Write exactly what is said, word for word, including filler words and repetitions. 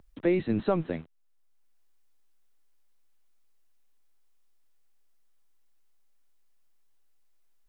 Space in something.